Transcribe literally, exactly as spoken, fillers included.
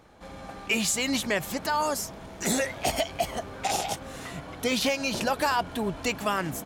Ich sehe nicht mehr fit aus? Dich häng ich locker ab, du Dickwanst.